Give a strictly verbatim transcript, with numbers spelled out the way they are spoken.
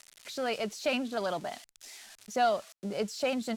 Actually, it's changed a little bit. So it's changed in